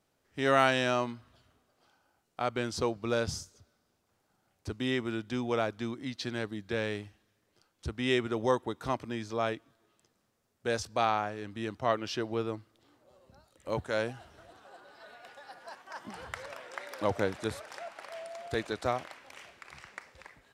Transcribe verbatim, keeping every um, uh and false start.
Here I am. I've been so blessed to be able to do what I do each and every day, to be able to work with companies like Best Buy and be in partnership with them. Okay. Okay, just take the top.